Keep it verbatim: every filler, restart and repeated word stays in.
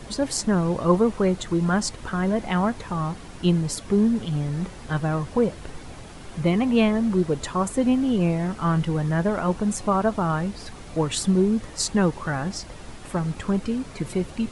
of snow over which we must pilot our top in the spoon end of our whip. Then again we would toss it in the air onto another open spot of ice or smooth snow crust from twenty to fifty